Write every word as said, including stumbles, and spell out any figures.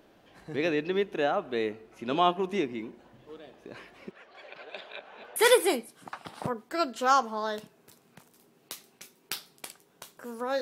මේක දෙන්න මිත්‍රයා මේ සිනමා ආකෘතියකින්. Citizens! Oh, good job, Holly. Great.